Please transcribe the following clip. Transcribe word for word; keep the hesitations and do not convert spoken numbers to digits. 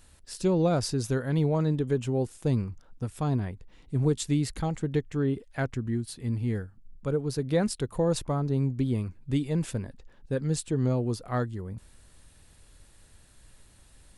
Still less is there any one individual thing, the finite, in which these contradictory attributes inhere. But it was against a corresponding being, the infinite, that Mister Mill was arguing.